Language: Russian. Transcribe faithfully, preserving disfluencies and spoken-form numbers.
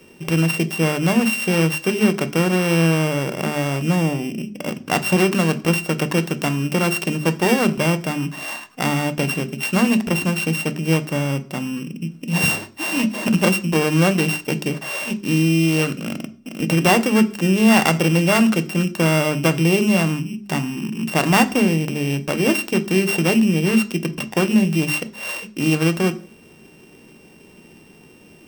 приносить новости в студию, которые, ну, абсолютно вот просто какой-то там дурацкий инфоповод, да, там, опять же, чиновник, проснувшийся где-то, там, у нас было много из таких, и когда ты вот не обременен каким-то давлением, там, формата или повестки, ты всегда генерируешь какие-то прикольные вещи, и вот это вот